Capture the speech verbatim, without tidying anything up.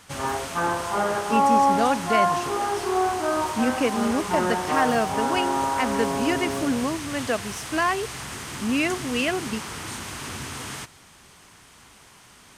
It is not dangerous. You can look at the color of the wing and the beautiful movement of his flight. You will be